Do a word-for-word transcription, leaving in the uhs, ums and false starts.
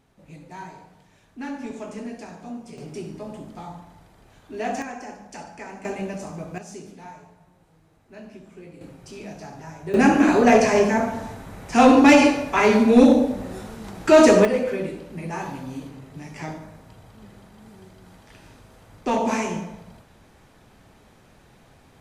เห็นได้นั่นคือคอนเทนต์อาจารย์ต้องเจ๋งจริงต้องถูกต้องและถ้าอาจารย์จัดการการเรียนการสอนแบบแมสซีฟได้นั่นคือเครดิตที่อาจารย์ได้ดังนั้นมหาวิทยาลัยไทยครับถ้าไม่ไปมุกก็จะไม่ได้เครดิตในด้านอย่างนี้นะครับต่อไป